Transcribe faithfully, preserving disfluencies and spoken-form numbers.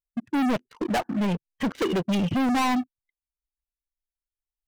thu nhập thụ động để thực sự được nghỉ hưu non.